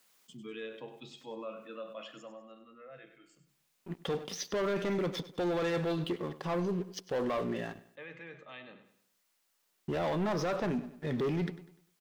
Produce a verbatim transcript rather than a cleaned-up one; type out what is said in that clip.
Böyle toplu sporlar ya da başka zamanlarında neler yapıyorsun? Toplu spor derken böyle futbol, voleybol tarzı sporlar mı yani? Evet evet aynen. Ya onlar zaten belli bir